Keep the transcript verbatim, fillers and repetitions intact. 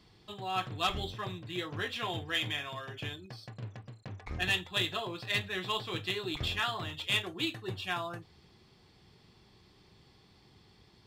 unlock levels from the original Rayman Origins, and then play those. And there's also a daily challenge and a weekly challenge.